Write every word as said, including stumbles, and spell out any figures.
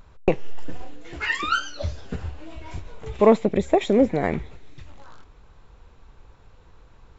Просто представь, что мы знаем.